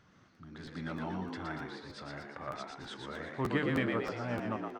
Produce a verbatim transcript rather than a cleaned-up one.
It has been a long time since I have passed this way. Forgive me, but I have not